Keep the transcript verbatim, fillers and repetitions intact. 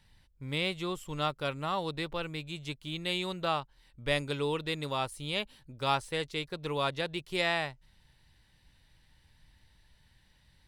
में जो सुना करनां ओह्दे पर मिगी जकीन नेईं होंदा! बैंगलोर दे नवासियें गासै च इक दरोआजा दिक्खेआ ऐ!